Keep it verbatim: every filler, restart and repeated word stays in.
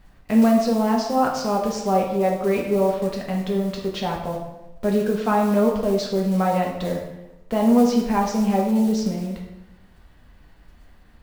And when Sir Launcelot saw this light, he had great will for to enter into the chapel, but he could find no place where he might enter. Then was he passing heavy and dismayed.